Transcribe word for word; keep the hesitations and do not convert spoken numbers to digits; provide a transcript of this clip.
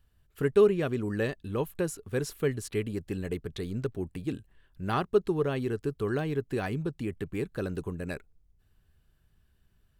பிரிட்டோரியாவில் உள்ள Loftus Versfeld ஸ்டேடியத்தில் நடைபெற்ற இந்தப் போட்டியில் நாற்பத்து ஓராயிரத்து தொள்ளாயிரத்து ஐம்பத்து எட்டு பேர் கலந்து கொண்டனர்.